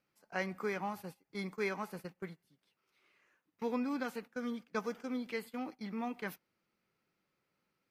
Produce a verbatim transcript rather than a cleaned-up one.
à une cohérence et une cohérence à cette politique. Pour nous, dans, cette dans votre communication, il manque un